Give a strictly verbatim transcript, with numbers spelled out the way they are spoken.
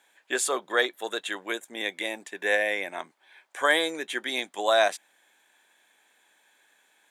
Just so grateful that you're with me again today, and I'm praying that you're being blessed.